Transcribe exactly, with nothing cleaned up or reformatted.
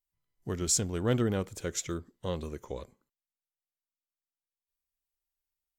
We're just simply rendering out the texture onto the quad.